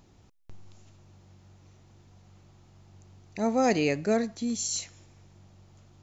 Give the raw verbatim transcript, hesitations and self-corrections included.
авария гордись